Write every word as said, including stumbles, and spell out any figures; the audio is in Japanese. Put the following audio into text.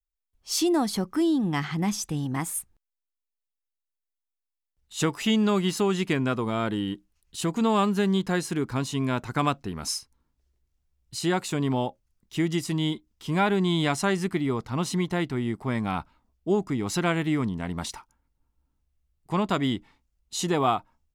市の職員が話しています。食品の偽装事件などがあり、食の安全に対する関心が高まっています。市役所にも休日に気軽に野菜作りを楽しみたいという声が多く寄せられるようになりました。この度、市では